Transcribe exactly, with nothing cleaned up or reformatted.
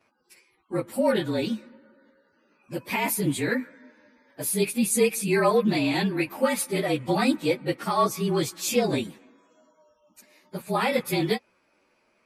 Reportedly, the passenger, a sixty-six-year-old man, requested a blanket because he was chilly. The flight attendant